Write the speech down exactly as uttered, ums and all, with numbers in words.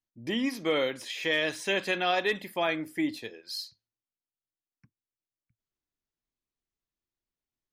These birds share certain identifying features.